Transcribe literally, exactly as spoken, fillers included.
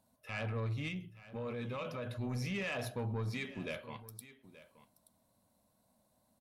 طراحی، واردات و توزیع اسباب بازی کودکان